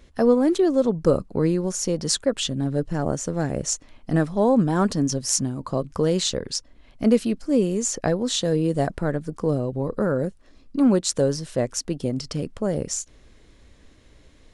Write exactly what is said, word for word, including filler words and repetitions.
I will lend you a little book where you will see a description of a palace of ice and of whole mountains of snow called glaciers, and if you please, I will show you that part of the globe or earth in which those effects begin to take place.